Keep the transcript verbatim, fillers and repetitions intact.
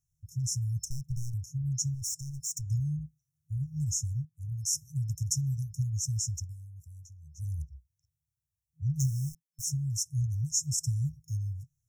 Occasionally, I talk about encouraging states to go. I don't mention it, and I'm excited to continue that conversation today with Angela and Jonathan. Angela serves on a mission staff of